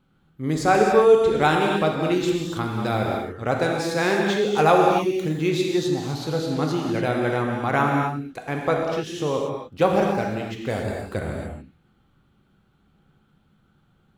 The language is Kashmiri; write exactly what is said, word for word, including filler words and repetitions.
مثال پٲٹھۍ، رانی پدمنی سُنٛد خانٛدار رتن سین چھِ علاؤالدین خلجی سٕنٛدِس محاصرس منٛزٕے لڑان لڑان مران تہٕ اَمہِ پتہٕ چھُ سُہ جوہر کرنٕچ قیادت کران۔